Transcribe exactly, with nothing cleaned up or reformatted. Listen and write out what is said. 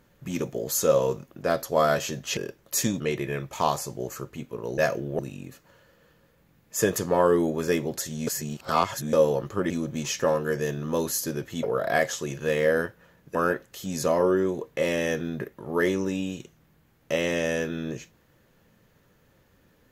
beatable. So that's why I should ch- two made it impossible for people to let leave. Sentomaru was able to use the so I'm pretty he would be stronger than most of the people who were actually there. They weren't Kizaru and Rayleigh and